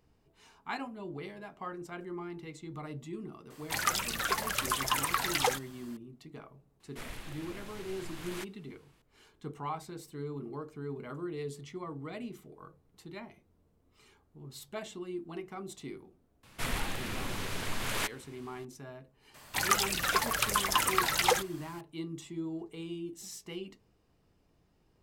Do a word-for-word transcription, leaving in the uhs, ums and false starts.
I don't know where that part inside of your mind takes you, but I do know that wherever it takes you is exactly where you need to go to do whatever it is that you need to do to process through and work through whatever it is that you are ready for today. Well, especially when it comes to scarcity mindset and turning that into a state